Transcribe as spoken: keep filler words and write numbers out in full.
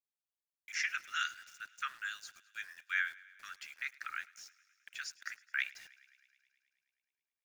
You should have learned that thumbnails with women wearing bulgy necklines are just clickbait.